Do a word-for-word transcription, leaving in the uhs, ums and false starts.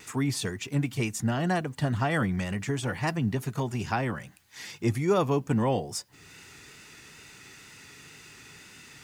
Research indicates nine out of ten hiring managers are having difficulty hiring. If you have open roles,